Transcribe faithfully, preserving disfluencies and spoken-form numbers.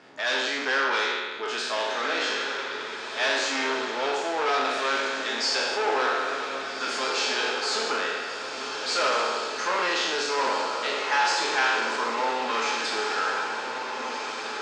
As you bear weight, which is called pronation. As you roll forward on the foot and step forward, the foot should supinate. So, pronation is normal. It has to happen for normal motion to occur.